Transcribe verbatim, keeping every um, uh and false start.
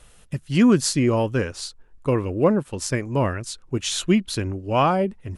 If you would see all this, go to the wonderful Saint Lawrence, which sweeps in wide and